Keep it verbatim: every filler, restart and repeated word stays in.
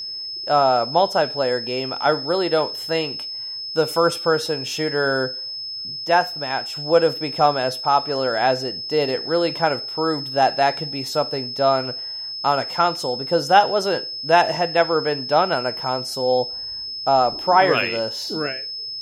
uh, multiplayer game, I really don't think the first-person shooter deathmatch would have become as popular as it did. It really kind of proved that that could be something done on a console, because that wasn't that had never been done on a console uh, prior right, to this. Right.